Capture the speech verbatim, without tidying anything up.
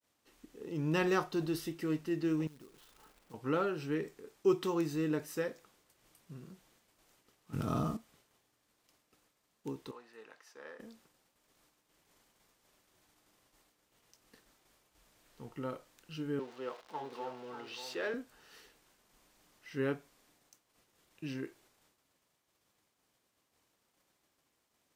une alerte de sécurité de Windows. Donc là, je vais autoriser l'accès. Voilà. Autoriser l'accès. Donc là, je vais ouvrir en grand mon logiciel. Je vais... Je